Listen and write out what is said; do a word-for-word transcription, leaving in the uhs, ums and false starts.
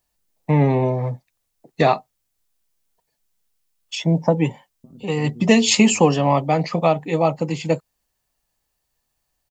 Hmm, ya şimdi tabii e, bir de şey soracağım abi, ben çok ar- ev arkadaşıyla